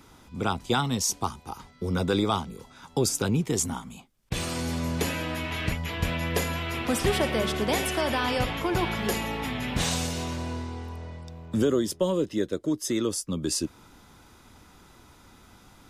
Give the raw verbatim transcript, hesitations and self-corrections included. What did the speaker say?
Brat Janez Papa v nadaljevanju. Ostanite z nami. Poslušate študentsko oddajo Kolokvij. Veroizpoved je tako celostno besedilo.